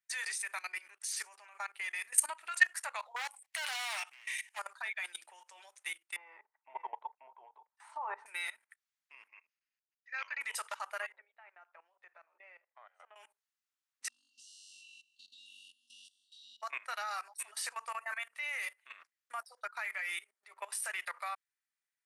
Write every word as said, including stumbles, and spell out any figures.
従事してたので、仕事の関係で、でそのプロジェクトが終わったら、あの海外に行こうと思っていて。もともともともとそうですね。うんうん、違う国でちょっと働いてみたいなって思ってたので、はいはい、その終わったら、うん、その仕事を辞めて、うん、まあちょっと海外旅行したりとか、